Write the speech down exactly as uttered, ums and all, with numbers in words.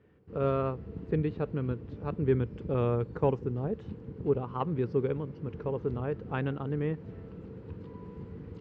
äh, finde ich, hatten wir mit, hatten wir mit äh, Call of the Night, oder haben wir sogar immer noch mit Call of the Night einen Anime,